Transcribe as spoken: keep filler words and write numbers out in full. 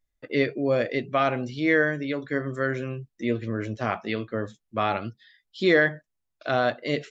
it was it bottomed here, the yield curve inversion, the yield conversion top, the yield curve bottomed here. Uh, it